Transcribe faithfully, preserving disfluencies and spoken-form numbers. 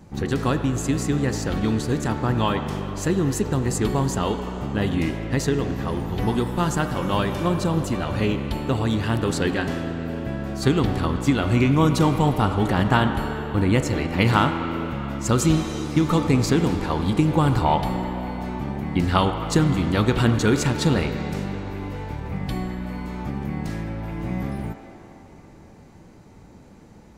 除咗改變少少日常用水習慣外，使用適當嘅小幫手，例如喺水龍頭同沐浴花灑頭內安裝節流器，都可以慳到水㗎。水龍頭節流器嘅安裝方法好簡單，我哋一齊嚟睇下。首先要確定水龍頭已經關妥，然後將原有嘅噴嘴拆出嚟，